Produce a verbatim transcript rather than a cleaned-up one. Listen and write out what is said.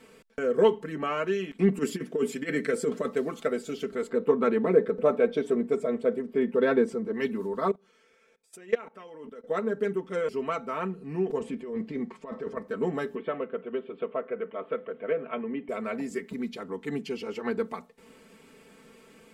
Rog primarii, inclusiv consilierii, că sunt foarte mulți care sunt și crescători de animale, că toate aceste unități administrative teritoriale sunt de mediul rural, să ia taurul de coarne, pentru că jumătate de an nu constituie un timp foarte, foarte lung, mai cu seamă că trebuie să se facă deplasări pe teren, anumite analize chimice, agrochimice și așa mai departe.